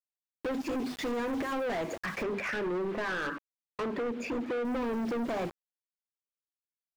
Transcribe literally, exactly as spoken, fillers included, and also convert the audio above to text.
Rwyt ti'n trio'n galed ac yn canu'n dda, ond wyt ti ddim ond yn deg.